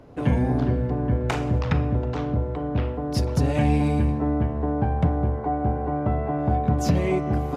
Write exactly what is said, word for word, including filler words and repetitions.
Today, and take